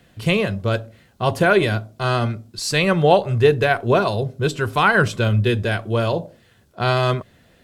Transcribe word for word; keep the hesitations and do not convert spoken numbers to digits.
can. But I'll tell you, um, Sam Walton did that well. Mister Firestone did that well. Um,